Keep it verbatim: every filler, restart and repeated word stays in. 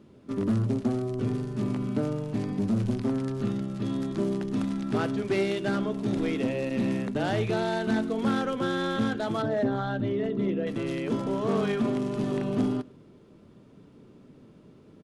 Matumbe damo kuwede daiga na komaroma dama hea ni ni ni ni